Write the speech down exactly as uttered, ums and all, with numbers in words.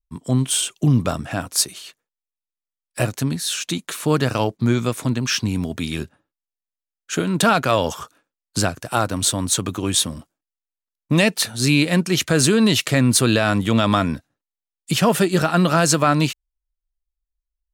und unbarmherzig. Artemis stieg vor der Raubmöwe von dem Schneemobil. »Schönen Tag auch«, sagte Adamson zur Begrüßung. »Nett, Sie endlich persönlich kennenzulernen, junger Mann. Ich hoffe, Ihre Anreise war nicht